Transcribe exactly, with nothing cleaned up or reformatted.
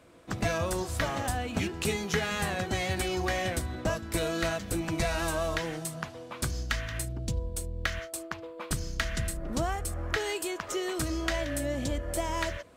Go far, you can drive anywhere, buckle up and go. What will you do when you hit that